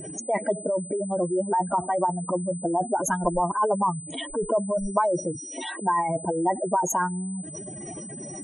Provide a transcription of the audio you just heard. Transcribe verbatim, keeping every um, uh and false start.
แต่กิจกรรมปีงเราเวียงลานกองไต้หวันกรมพลผลิตวัคซีนระบบอาลมองคือกรมพลไบโอเทคได้ผลิตวัคซีน